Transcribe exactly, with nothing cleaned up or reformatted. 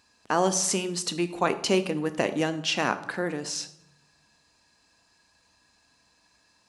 Alice seems to be quite taken with that young chap, Curtis.